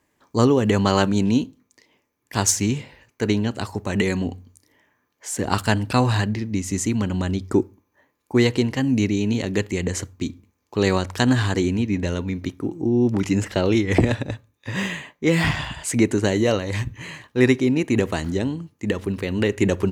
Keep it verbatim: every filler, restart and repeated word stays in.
Lalu ada malam ini, kasih, teringat aku padamu. Seakan kau hadir di sisi menemaniku. Kuyakinkan diri ini agar tiada sepi. Kulewatkan hari ini di dalam mimpiku. Uh, bucin sekali ya. Ya, segitu saja lah ya. Lirik ini tidak panjang, tidak pun pendek, tidak pun